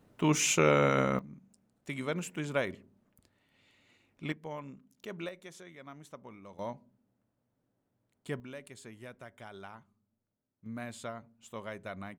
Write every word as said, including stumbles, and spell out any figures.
τους, ε, την κυβέρνηση του Ισραήλ. Λοιπόν, και μπλέκεσαι, για να μην στα πολυλογώ, και μπλέκεσαι για τα καλά μέσα στο γαϊτανάκι